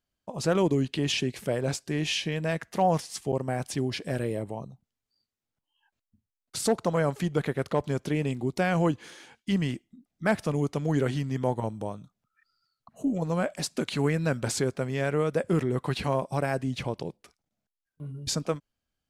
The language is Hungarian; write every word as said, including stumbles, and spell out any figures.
az előadói készség fejlesztésének transformációs ereje van. Szoktam olyan feedbackeket kapni a tréning után, hogy Imi, megtanultam újra hinni magamban. Hú, mondom, ez tök jó, én nem beszéltem ilyenről, de örülök, hogyha ha rád így hatott. Uh-huh. Szerintem